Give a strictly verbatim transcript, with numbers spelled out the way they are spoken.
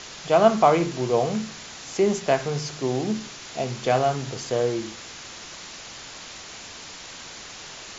Jalan Pari Burong, Saint Stephen's School, and Jalan Berseri.